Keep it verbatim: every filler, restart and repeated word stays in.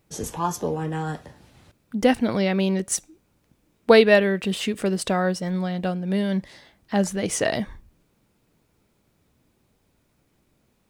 this is possible, why not? Definitely. I mean, it's way better to shoot for the stars and land on the moon, as they say.